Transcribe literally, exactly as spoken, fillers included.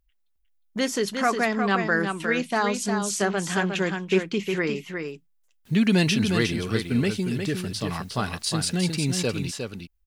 This is program, this is program number, number three thousand seven hundred fifty-three. New Dimensions Radio has been making a difference on our planet since nineteen seventy.